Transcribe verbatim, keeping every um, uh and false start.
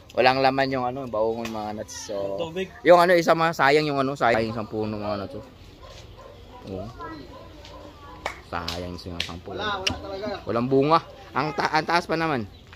Walang laman yung ano, baongon mga nuts. So, yung ano, isa mga sayang yung ano, sayang isang puno mga nuts. Oh. Sayang isang puno. Wala, wala talaga. Walang bunga. Ang, ta ang taas pa naman.